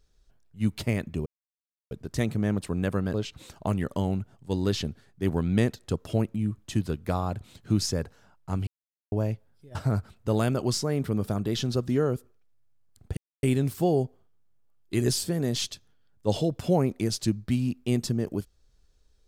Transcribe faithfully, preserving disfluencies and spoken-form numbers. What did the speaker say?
You can't do it. But the Ten Commandments were never meant on your own volition. They were meant to point you to the God who said, I'm here away. Yeah. The Lamb that was slain from the foundations of the earth, paid in full. It is finished. The whole point is to be intimate with